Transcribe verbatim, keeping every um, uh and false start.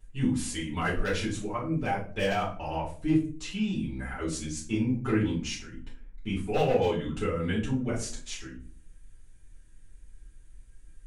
You see, my precious one, that there are fifteen houses in Green Street before you turn into West Street.